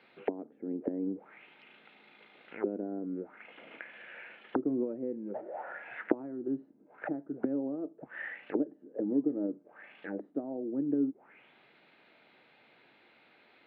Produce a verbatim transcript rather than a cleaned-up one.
stalks or anything. But um, we're gonna go ahead and fire this Packard Bell up. Let's and we're gonna install Windows